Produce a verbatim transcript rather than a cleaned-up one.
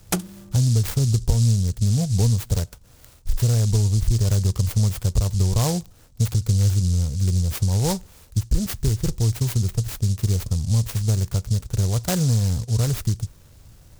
А небольшое дополнение к нему, бонус-трек. Вчера я был в эфире радио «Комсомольская правда» Урал, несколько неожиданно для меня самого, и в принципе эфир получился достаточно интересным. Мы обсуждали как некоторые локальные уральские